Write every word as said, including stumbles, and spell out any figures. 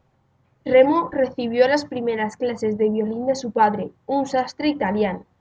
Remo recibió las primeras clases de violín de su padre, un sastre italiano.